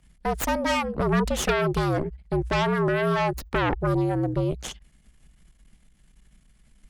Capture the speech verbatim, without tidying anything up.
On Sunday, we went to shore again and found the Marriott's boat waiting on the beach.